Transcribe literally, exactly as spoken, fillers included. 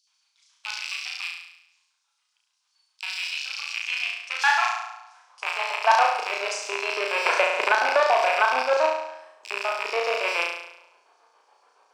Que quede claro que debes seguir el magneto o el magneto y no debe